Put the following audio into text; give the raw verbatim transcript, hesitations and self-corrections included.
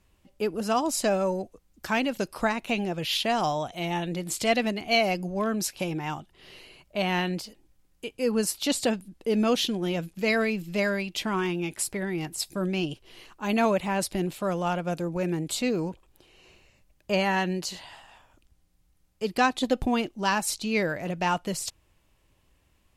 It was also kind of the cracking of a shell, and instead of an egg, worms came out. And it, it was just a emotionally a very, very trying experience for me. I know it has been for a lot of other women too. And it got to the point last year at about this time